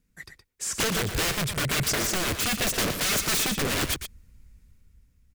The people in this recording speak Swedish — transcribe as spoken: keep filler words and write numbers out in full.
Scheduled package pickups is the cheapest and fastest shipping option.